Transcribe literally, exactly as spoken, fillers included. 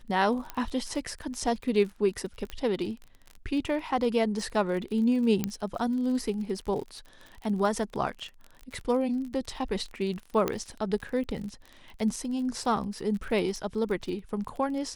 Now, after six consecutive weeks of captivity, Peter had again discovered a new means of unloosing his bolts, and was at large, exploring the tapestried forest of the curtains, and singing songs in praise of liberty from cornice